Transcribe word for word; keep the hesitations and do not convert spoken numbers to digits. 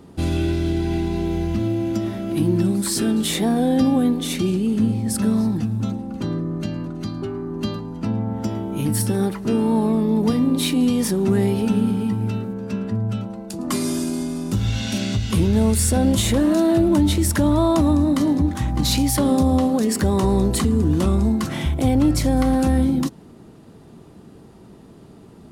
Ain't no sunshine when she's gone. It's not warm when she's away. Ain't no sunshine when she's gone, and she's always gone too long. Anytime